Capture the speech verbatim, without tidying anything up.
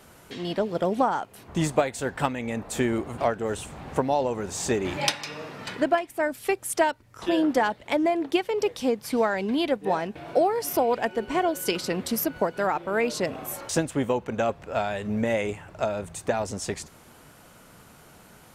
Need a little love. These bikes are coming into our doors from all over the city. The bikes are fixed up, cleaned up, and then given to kids who are in need of one or sold at the pedal station to support their operations. Since we've opened up uh, in May of two thousand sixteen,